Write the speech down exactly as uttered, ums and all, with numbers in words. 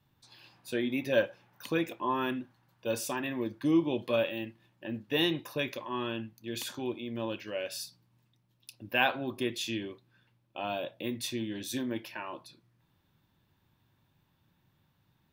So you need to click on the sign in with Google button and then click on your school email address. That will get you uh, into your Zoom account.